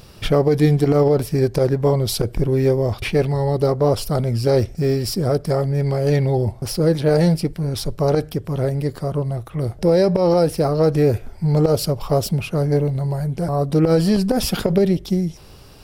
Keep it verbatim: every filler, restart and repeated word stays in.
شهاب الدین دلاور چې د طالبانو سفیر و یو وخت، شیر محمد عباس ستانکزی د سیاحت عامې معین و، سهیل شاهین چې په سفارت کې فرهنګي کارونه کړه، طیب آغا چې هغه د ملا صاحب خاص مشاور او نماینده، عبدالعزیز داسې خبرې کوي